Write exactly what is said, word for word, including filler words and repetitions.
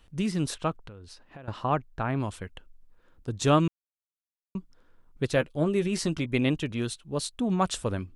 These instructors had a hard time of it. The German, which had only recently been introduced, was too much for them.